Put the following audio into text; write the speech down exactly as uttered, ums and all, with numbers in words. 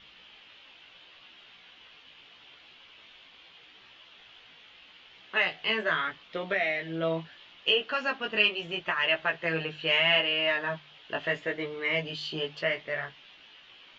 Eh, esatto, bello. E cosa potrei visitare a parte le fiere, alla- la festa dei medici, eccetera?